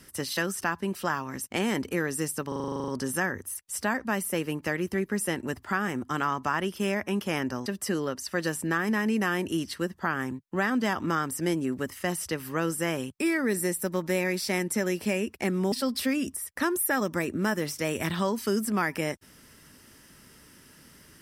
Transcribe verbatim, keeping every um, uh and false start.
to show-stopping flowers and irresistible desserts. Start by saving thirty-three percent with Prime on all body care and candles of tulips for just nine ninety-nine each with Prime. Round out Mom's menu with festive rosé, irresistible berry chantilly cake, and more treats. Come celebrate Mother's Day at Whole Foods Market.